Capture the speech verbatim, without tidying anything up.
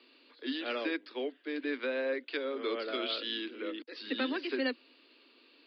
Il Alors, s'est trompé d'évêque, notre voilà, Gilles. Oui. C'est pas moi qui ai fait la...